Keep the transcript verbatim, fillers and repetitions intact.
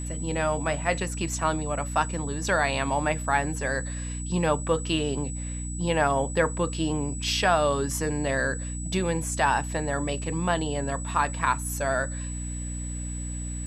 And, you know, my head just keeps telling me what a fucking loser I am. All my friends are, you know, booking, you know, they're booking shows and they're doing stuff and they're making money and their podcasts are